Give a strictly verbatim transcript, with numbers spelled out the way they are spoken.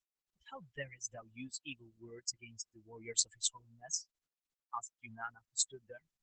How darest thou use evil words against the warriors of his holiness? Asked Eunana, who stood there.